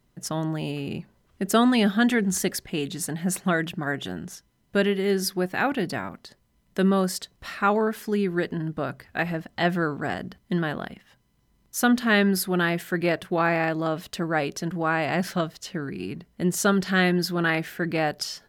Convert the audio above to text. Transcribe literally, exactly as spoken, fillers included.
It's only it's only one hundred six pages and has large margins, but it is, without a doubt, the most powerfully written book I have ever read in my life. Sometimes when I forget why I love to write and why I love to read, and sometimes when I forget